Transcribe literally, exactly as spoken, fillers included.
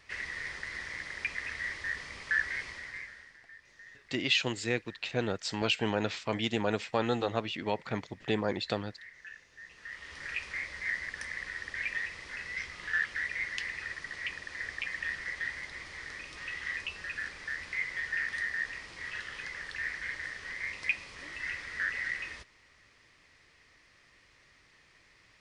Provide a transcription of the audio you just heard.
Die ich schon sehr gut kenne. Zum Beispiel meine Familie, meine Freundin, dann habe ich überhaupt kein Problem eigentlich damit.